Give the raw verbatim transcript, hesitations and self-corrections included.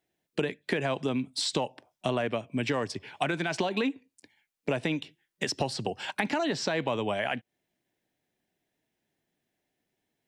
but it could help them stop a Labour majority. I don't think that's likely, but I think it's possible. And can I just say, by the way, I